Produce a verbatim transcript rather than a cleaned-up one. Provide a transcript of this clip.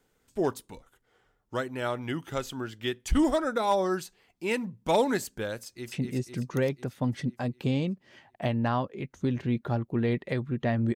Sportsbook. Right now, new customers get two hundred dollars in bonus bets. If, if is if, to drag if, the if, function if, again, and now it will recalculate every time we